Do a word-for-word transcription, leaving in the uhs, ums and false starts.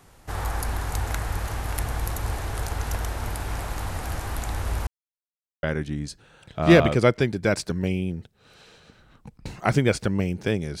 Strategies. Uh, yeah, because I think that that's the main. I think that's the main thing is